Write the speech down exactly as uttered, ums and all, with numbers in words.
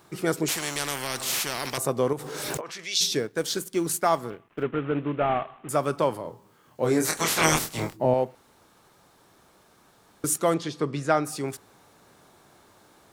Natychmiast musimy mianować ambasadorów. Oczywiście te wszystkie ustawy, które prezydent Duda zawetował, o języku śląskim, o skończyć to Bizancjum.